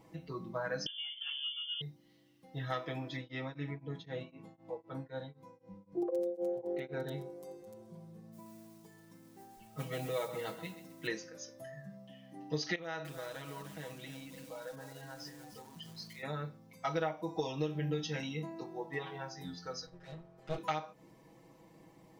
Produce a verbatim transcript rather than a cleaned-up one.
तो दोबारा से यहाँ पे मुझे ये वाली विंडो चाहिए, ओपन करें, ओके करें और विंडो आप यहाँ पे प्लेस कर सकते हैं। उसके बाद दोबारा लोड फैमिली, दोबारा मैंने यहाँ से विंडो को चूज किया। अगर आपको कॉर्नर विंडो चाहिए तो वो भी आप यहाँ से यूज कर सकते हैं। और आप